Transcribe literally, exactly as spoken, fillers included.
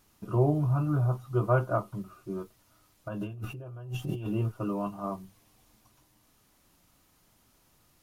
Der Drogenhandel hat zu Gewaltakten geführt, bei denen viele Menschen ihr Leben verloren haben.